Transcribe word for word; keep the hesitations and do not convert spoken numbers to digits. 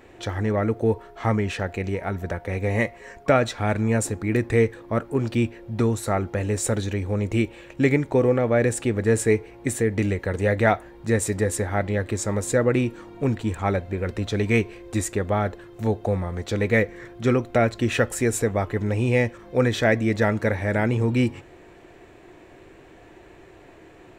चाहने वालों को हमेशा के लिए अलविदा कह गए हैं। ताज हार्निया से पीड़ित थे और उनकी दो साल पहले सर्जरी होनी थी, लेकिन कोरोना वायरस की वजह से इसे डिले कर दिया गया। जैसे जैसे हार्निया की समस्या बढ़ी, उनकी हालत बिगड़ती चली गई, जिसके बाद वो कोमा में चले गए। जो लोग ताज की शख्सियत से वाकिफ नहीं हैं, उन्हें शायद ये जानकर हैरानी होगी